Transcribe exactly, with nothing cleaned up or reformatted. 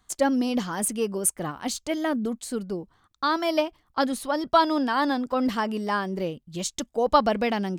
Custom-made ಹಾಸಿಗೆಗೋಸ್ಕರ ಅಷ್ಟೆಲ್ಲ ದುಡ್ಡ್ ಸುರ್ದು ಆಮೇಲೆ ಅದು ಸ್ವಲ್ಪನೂ ನಾನ್ ಅನ್ಕೊಂಡ್ ಹಾಗಿಲ್ಲ ಅಂದ್ರೆ ಎಷ್ಟ್ ಕೋಪ ಬರ್ಬೇಡ ನಂಗೆ.